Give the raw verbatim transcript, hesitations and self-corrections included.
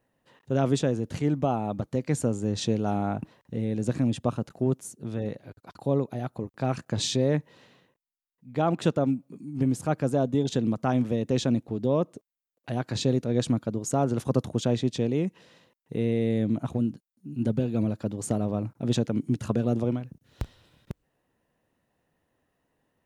אתה יודע, אבישי, זה התחיל בטקס הזה של לזכר משפחת קוץ, והכל היה כל כך קשה, גם כשאתה במשחק כזה אדיר של מאתיים ותשע נקודות, היה קשה להתרגש מהכדורסל, זה לפחות התחושה האישית שלי. אנחנו נדבר גם על הכדורסל, אבל אבישי, אתה מתחבר לדברים האלה?